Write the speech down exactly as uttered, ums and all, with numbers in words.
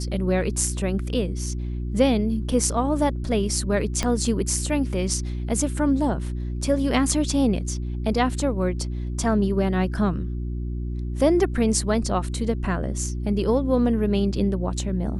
and where its strength is. Then, kiss all that place where it tells you its strength is, as if from love, till you ascertain it, and afterward tell me when I come." Then the prince went off to the palace, and the old woman remained in the watermill.